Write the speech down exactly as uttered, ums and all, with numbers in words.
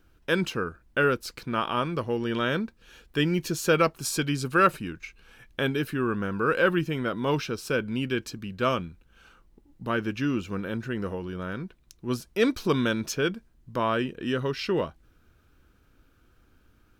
enter Eretz Canaan, the Holy Land, they need to set up the cities of refuge. And if you remember, everything that Moshe said needed to be done by the Jews when entering the Holy Land was implemented by Yehoshua.